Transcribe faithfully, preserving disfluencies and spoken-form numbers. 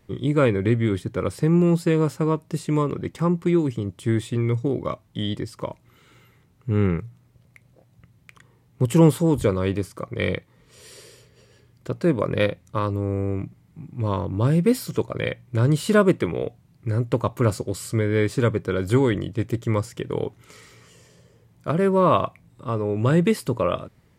以外のレビューをしてたら専門性が下がってしまうので、キャンプ用品中心の方がいいですか？うん。もちろんそうじゃないですかね。例えばね、あのー、まあ、マイベストとかね、何調べても、なんとかプラスおすすめで調べたら上位に出てきますけど、あれは、あの、マイベストから